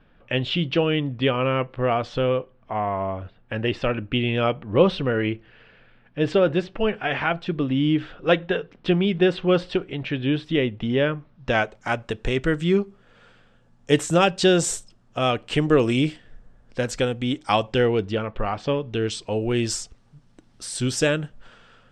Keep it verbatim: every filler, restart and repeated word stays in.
and she joined Deonna Purrazzo, uh, and they started beating up Rosemary. And so at this point, I have to believe, like, the, to me, this was to introduce the idea that at the pay-per-view, it's not just uh, Kimberly that's going to be out there with Deonna Purrazzo. There's always Susan,